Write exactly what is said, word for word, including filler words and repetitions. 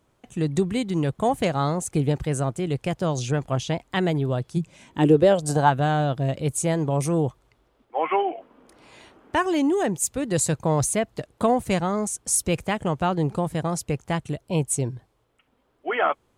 Le doublé d'une conférence qu'il vient présenter le quatorze juin prochain à Maniwaki, à l'Auberge du Draveur. Étienne, bonjour. Bonjour. Parlez-nous un petit peu de ce concept conférence-spectacle. On parle d'une conférence-spectacle intime. Oui, en